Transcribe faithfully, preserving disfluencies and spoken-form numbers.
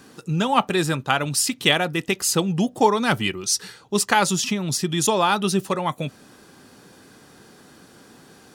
não apresentaram sequer a detecção do coronavírus. Os casos tinham sido isolados e foram acompanhados